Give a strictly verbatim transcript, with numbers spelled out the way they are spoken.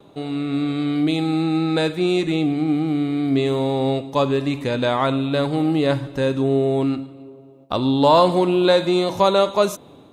من نذير من قبلك لعلهم يهتدون الله الذي خلق